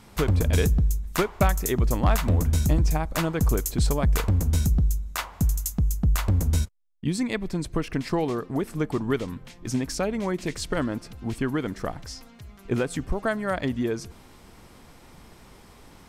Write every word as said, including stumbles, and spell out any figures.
Flip to edit, flip back to Ableton Live mode, and tap another clip to select it. Using Ableton's push controller with Liquid Rhythm is an exciting way to experiment with your rhythm tracks. It lets you program your ideas